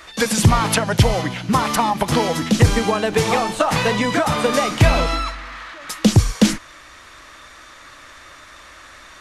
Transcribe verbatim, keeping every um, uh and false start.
This is my territory, my time for glory. If you wanna be on top, then you got to let go.